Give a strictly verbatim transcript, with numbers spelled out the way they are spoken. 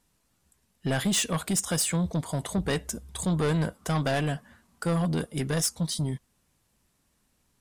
La riche orchestration comprend trompettes, trombones, timbales, cordes et basses continues.